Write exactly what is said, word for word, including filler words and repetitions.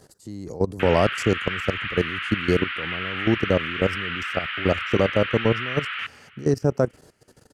odvolať komisárku pre deti Vieru Tomanovú, teda výrazne by sa uľahčila táto možnosť. Deje sa tak